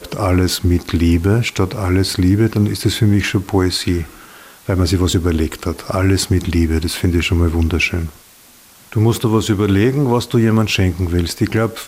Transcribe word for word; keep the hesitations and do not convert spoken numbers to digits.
alles mit Liebe statt alles Liebe, dann ist das für mich schon Poesie, weil man sich was überlegt hat. Alles mit Liebe, das finde ich schon mal wunderschön. Du musst dir was überlegen, was du jemandem schenken willst. Ich glaube,